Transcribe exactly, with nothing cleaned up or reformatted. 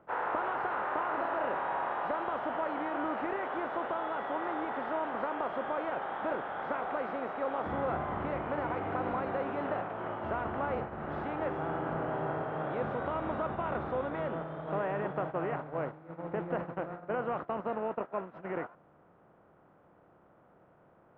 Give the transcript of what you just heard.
Тамаша, тағы да бір жамбас ұпайы берілу керек Ерсұлтанға. Сонымен екі жамбас ұпайы бір жартылай жеңіске ұласуы керек. Міне айтқаным айдай келді. Жартылай жеңіс. Ерсұлтан Мұзаппаров сонымен қалай әрем тастады, иә, ой, тіпті біраз уақыт тамсанып отырып қалдым, шыны керек.